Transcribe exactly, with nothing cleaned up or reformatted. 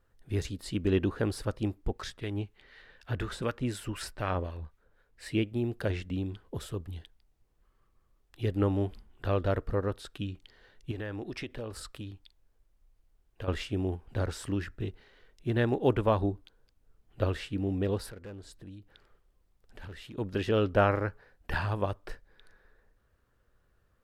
Věřící byli Duchem svatým pokřtěni a Duch svatý zůstával s jedním každým osobně. Jednomu dal dar prorocký, jinému učitelský, dalšímu dar služby, jinému odvahu, dalšímu milosrdenství, další obdržel dar dávat.